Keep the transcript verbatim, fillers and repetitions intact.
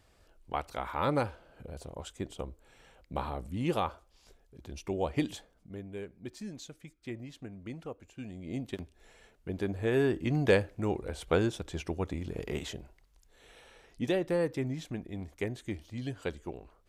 Vajrayana, altså også kendt som Mahavira, den store helt. Men øh, med tiden så fik jainismen mindre betydning i Indien, men den havde inden da nået at sprede sig til store dele af Asien. I dag der er jainismen en ganske lille religion.